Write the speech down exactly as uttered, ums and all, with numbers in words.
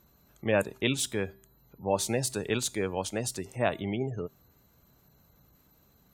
med at elske vores næste, elske vores næste her i menighed.